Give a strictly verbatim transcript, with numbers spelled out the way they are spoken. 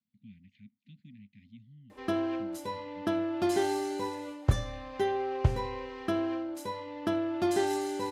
กว่านะครับก็คือนาฬิกายี่ห้อ